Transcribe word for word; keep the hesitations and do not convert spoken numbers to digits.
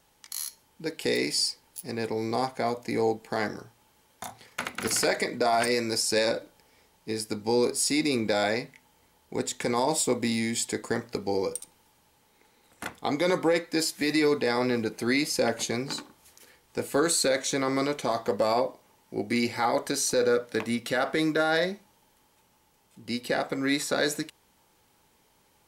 the case and it'll knock out the old primer. The second die in the set is the bullet seating die, which can also be used to crimp the bullet. I'm going to break this video down into three sections. The first section I'm going to talk about will be how to set up the decapping die, decap and resize the